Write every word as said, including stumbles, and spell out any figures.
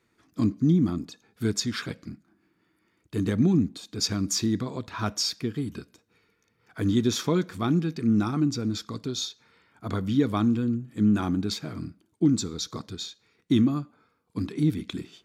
Und niemand wird sie schrecken. Denn der Mund des Herrn Zebaoth hat geredet. Ein jedes Volk wandelt im Namen seines Gottes, aber wir wandeln im Namen des Herrn, unseres Gottes, immer und ewiglich.